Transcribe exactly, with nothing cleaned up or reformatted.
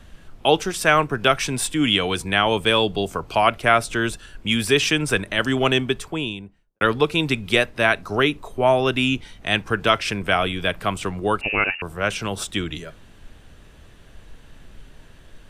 Ultrasound Production Studio is now available for podcasters, musicians, and everyone in between that are looking to get that great quality and production value that comes from working with a professional studio.